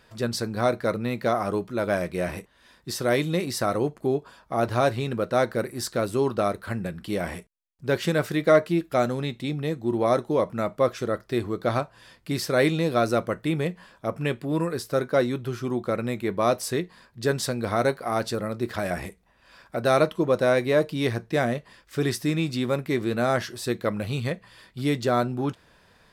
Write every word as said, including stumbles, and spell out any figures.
جنسنگھار کرنے کا آروپ لگایا گیا ہے۔ اسرائیل نے اس آروپ کو آدھارہین بتا کر اس کا زوردار کھنڈن کیا ہے۔ دکشن افریقہ کی قانونی ٹیم نے گروار کو اپنا پکش رکھتے ہوئے کہا کہ اسرائیل نے غازہ پٹی میں اپنے پورن استر کا یدھ شروع کرنے کے بعد سے جن سنگھارک آچرن دکھایا ہے۔ عدالت کو بتایا گیا کہ یہ ہتیائیں فلسطینی جیون کے وناش سے کم نہیں ہیں، یہ جان بوجھ